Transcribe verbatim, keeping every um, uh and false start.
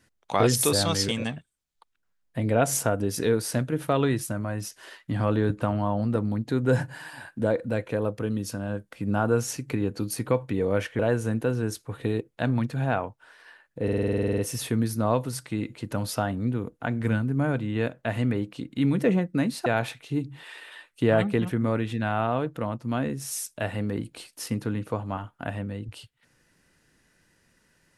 Quase Pois todos é, são amigo. assim, né? É engraçado isso. Eu sempre falo isso, né? Mas em Hollywood tá uma onda muito da, da, daquela premissa, né? Que nada se cria, tudo se copia. Eu acho que trezentas vezes, porque é muito real. É, esses filmes novos que que estão saindo, a grande maioria é remake. E muita gente nem se acha que, que é aquele Uhum. filme original e pronto, mas é remake. Sinto lhe informar, é remake.